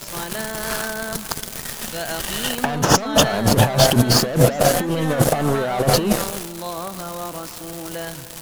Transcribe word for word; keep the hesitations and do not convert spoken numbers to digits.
And sometimes it has to be said that feeling of unreality